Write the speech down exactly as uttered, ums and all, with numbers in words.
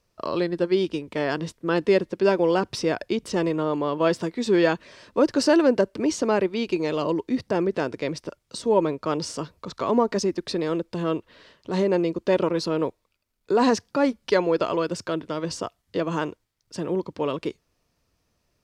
oli niitä viikinkejä, niin sit mä en tiedä, että pitää kun läpsiä itseäni naamaan vai sitä kysyä. Voitko selventää, että missä määrin viikingeillä on ollut yhtään mitään tekemistä Suomen kanssa? Koska oma käsitykseni on, että he on lähinnä niin kuin terrorisoinut lähes kaikkia muita alueita Skandinaaviassa ja vähän sen ulkopuolellakin